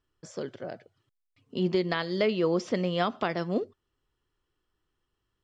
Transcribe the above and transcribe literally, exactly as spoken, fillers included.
சொல்றாரு. இது நல்ல யோசனையா படவும்